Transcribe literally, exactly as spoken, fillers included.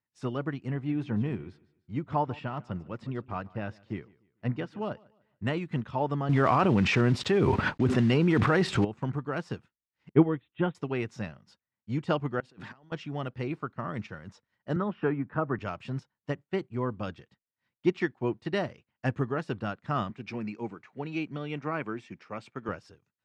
Celebrity interviews or news, you call the shots on what's in your podcast queue. And guess what? Now you can call them on your auto insurance too with the Name Your Price tool from Progressive. It works just the way it sounds. You tell Progressive how much you want to pay for car insurance, and they'll show you coverage options that fit your budget. Get your quote today at progressive dot com to join the over twenty-eight million drivers who trust Progressive.